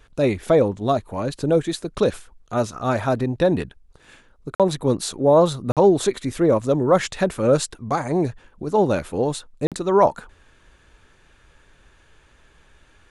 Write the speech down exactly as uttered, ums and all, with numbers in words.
They failed likewise to notice the cliff, as I had intended. The consequence was the whole sixty-three of them rushed headfirst, bang, with all their force, into the rock.